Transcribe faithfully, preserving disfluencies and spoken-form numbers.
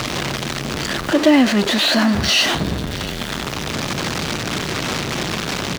Когда я выйду замуж?